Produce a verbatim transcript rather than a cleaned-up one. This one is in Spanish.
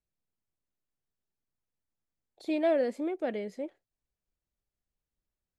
Sí, la verdad sí me parece.